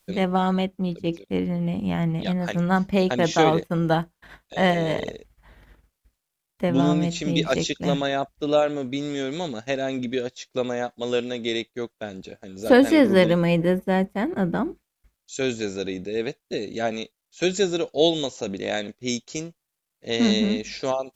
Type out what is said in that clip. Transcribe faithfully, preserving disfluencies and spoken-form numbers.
devam Katılıyorum. etmeyeceklerini yani Ya en hani azından hani pek adı şöyle altında eee, eee, devam bunun için bir etmeyecekler. açıklama yaptılar mı bilmiyorum ama herhangi bir açıklama yapmalarına gerek yok bence. Hani Söz zaten yazarı grubun mıydı zaten adam? söz yazarıydı, evet de yani söz yazarı olmasa bile yani Peyk'in Hı hı. eee, şu an